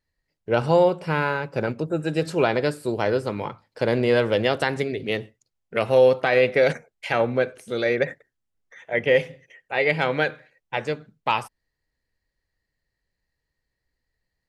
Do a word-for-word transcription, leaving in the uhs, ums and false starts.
然后他可能不是直接出来那个书还是什么啊可能你的人要站进里面，然后戴一个 helmet 之类的，OK，戴一个 helmet，他就把